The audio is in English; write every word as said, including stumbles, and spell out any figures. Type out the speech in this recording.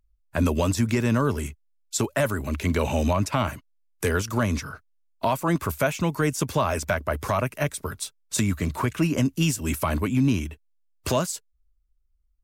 and the ones who get in early so everyone can go home on time. There's Grainger, offering professional-grade supplies backed by product experts so you can quickly and easily find what you need. Plus,